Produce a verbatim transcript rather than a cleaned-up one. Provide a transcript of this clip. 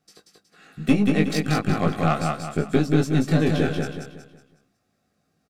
dem Experten-Podcast für Business Intelligence.